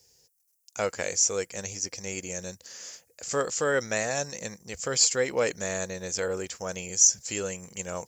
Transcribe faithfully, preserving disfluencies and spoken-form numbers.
Okay, so like, and he's a Canadian, and for for a man in for a straight white man in his early twenties, feeling, you know,